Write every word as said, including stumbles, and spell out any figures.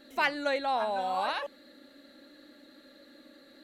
ฟันเลยหรอ